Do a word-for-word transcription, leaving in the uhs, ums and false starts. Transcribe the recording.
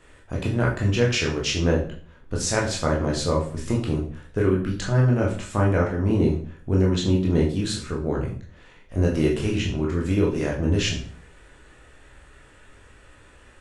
I could not conjecture what she meant, but satisfied myself with thinking that it would be time enough to find out her meaning when there was need to make use of her warning, and that the occasion would reveal the admonition.